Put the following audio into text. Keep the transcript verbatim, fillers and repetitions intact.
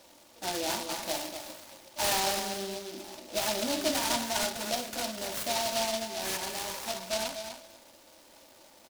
Oh ya, oke. Okay. Um, يعني ممكن أن أقول لكم مثالا أنا أحب